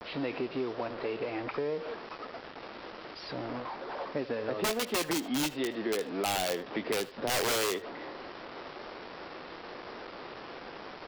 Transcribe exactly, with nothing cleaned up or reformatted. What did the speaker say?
and they give you one day to answer it. So, is it? I feel like it'd be easier to do it live because that way